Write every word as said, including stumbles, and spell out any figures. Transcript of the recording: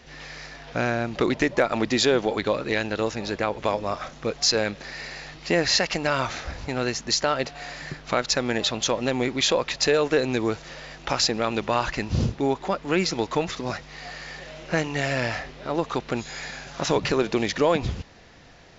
Um, but we did that, and we deserved what we got at the end. I don't think there's a doubt about that. But um, yeah, second half, you know, they, they started five, ten minutes on top, and then we, we sort of curtailed it, and they were passing round the back, and we were quite reasonable, comfortably. And uh, I look up, and I thought Killer had done his groin.